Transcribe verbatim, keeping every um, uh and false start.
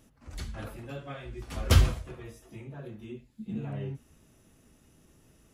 I think that my this part was the best thing that I did in life.